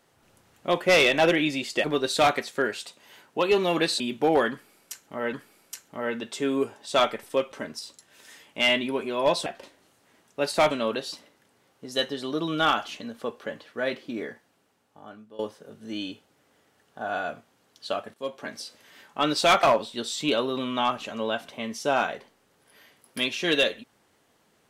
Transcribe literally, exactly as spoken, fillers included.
Okay, another easy step. Talk about the sockets first. What you'll notice, the board, or, or the two socket footprints. And you, what you'll also, let's talk notice, is that there's a little notch in the footprint right here on both of the uh, socket footprints. On the socket valves, you'll see a little notch on the left hand side. Make sure that